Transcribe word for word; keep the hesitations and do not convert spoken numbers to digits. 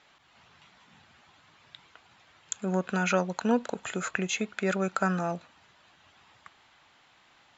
вот нажала кнопку включить первый канал